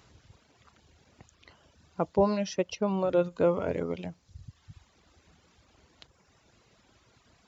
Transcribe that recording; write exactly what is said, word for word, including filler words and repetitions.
а помнишь о чем мы разговаривали